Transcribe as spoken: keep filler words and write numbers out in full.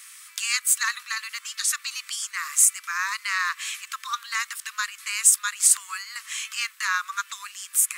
Gets, lalong-lalo na dito sa Pilipinas, di ba? Na ito po ang land of the Marites, Marisol, and uh, mga Tolits.